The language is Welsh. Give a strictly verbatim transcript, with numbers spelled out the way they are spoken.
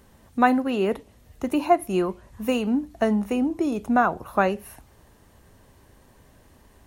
Mae'n wir, dydy heddiw ddim yn ddim byd mawr chwaith.